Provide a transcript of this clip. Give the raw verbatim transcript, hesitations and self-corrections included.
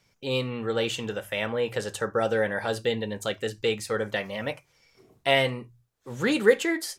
in relation to the family because it's her brother and her husband, and it's like this big sort of dynamic. And Reed Richards